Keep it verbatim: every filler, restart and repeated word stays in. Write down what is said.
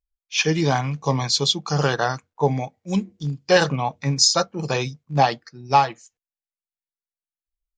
Sheridan comenzó su carrera como un interno en Saturday Night Live.